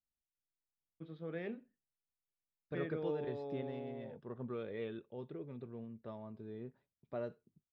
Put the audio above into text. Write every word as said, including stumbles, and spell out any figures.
puso sobre él, Pero ¿qué poderes tiene, pero por ejemplo, el otro que no te he preguntado antes de él? Para